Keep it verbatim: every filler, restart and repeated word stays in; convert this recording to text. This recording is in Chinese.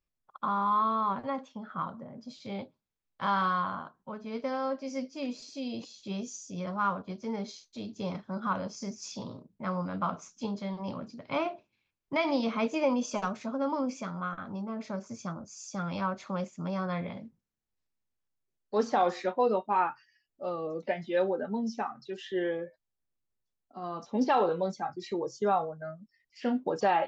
哦，那挺好的，就是啊、我觉得就是继续学习的话，我觉得真的是一件很好的事情，让我们保持竞争力。我觉得，哎，那你还记得你小时候的梦想吗？你那个时候是想想要成为什么样的人？我小时候的话，呃，感觉我的梦想就是，呃，从小我的梦想就是我希望我能生活在